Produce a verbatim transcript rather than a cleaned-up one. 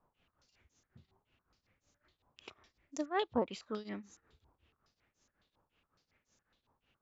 давай порисуем